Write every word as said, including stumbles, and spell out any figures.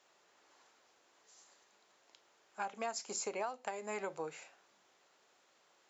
армянский сериал тайная любовь